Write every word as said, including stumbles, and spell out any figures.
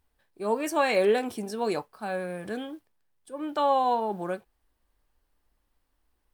여기서의 엘렌 긴즈버그 역할은 좀 더 뭐랄